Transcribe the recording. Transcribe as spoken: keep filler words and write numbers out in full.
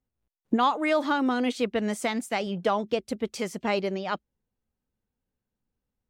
Not real home ownership in the sense that you don't get to participate in the up